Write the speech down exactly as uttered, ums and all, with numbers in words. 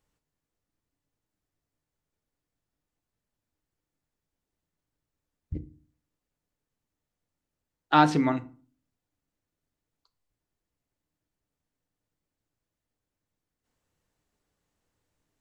Ah, Simón.